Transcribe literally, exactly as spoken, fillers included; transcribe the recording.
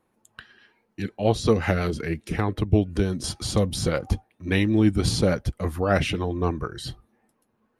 It also has a countable dense subset, namely the set of rational numbers.